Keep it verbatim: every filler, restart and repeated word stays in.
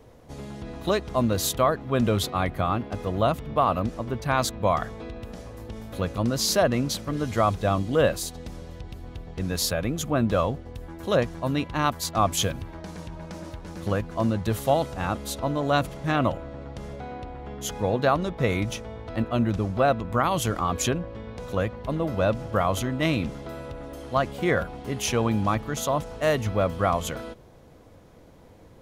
Click on the Start Windows icon at the left bottom of the taskbar. Click on the Settings from the drop-down list. In the Settings window, click on the Apps option. Click on the default apps on the left panel. Scroll down the page and under the Web Browser option, click on the web browser name. Like here, it's showing Microsoft Edge Web Browser.